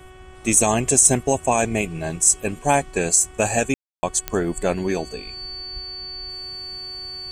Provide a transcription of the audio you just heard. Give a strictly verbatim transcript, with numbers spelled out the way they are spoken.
Designed to simplify maintenance, in practice the heavy box proved unwieldy.